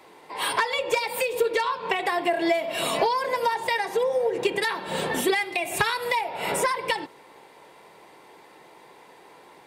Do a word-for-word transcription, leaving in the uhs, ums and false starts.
अली जैसी शुजाअत पैदा कर ले और नवासे रसूल की तरह जुल्म के सामने सर कर